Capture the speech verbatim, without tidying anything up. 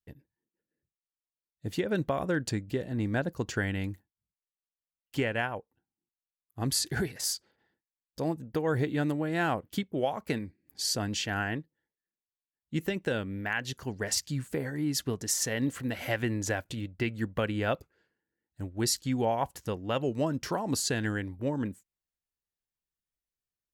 If you haven't bothered to get any medical training, get out. I'm serious. Don't let the door hit you on the way out. Keep walking, sunshine. You think the magical rescue fairies will descend from the heavens after you dig your buddy up and whisk you off to the level one trauma center in warm and